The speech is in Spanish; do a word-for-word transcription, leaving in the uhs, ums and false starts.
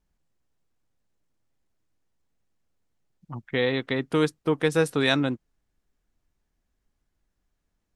Ok, ok. ¿Tú, es- tú qué estás estudiando?